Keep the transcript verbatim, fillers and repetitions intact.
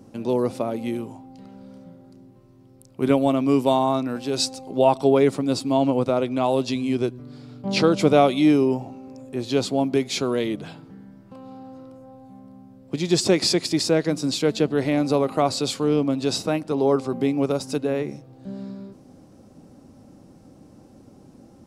and glorify you. We don't want to move on or just walk away from this moment without acknowledging you, that church without you is just one big charade. Would you just take sixty seconds and stretch up your hands all across this room and just thank the Lord for being with us today?